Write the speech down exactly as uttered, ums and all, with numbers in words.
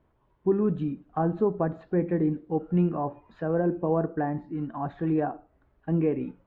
Puluji also participated in opening of several power plants in Austria-Hungary.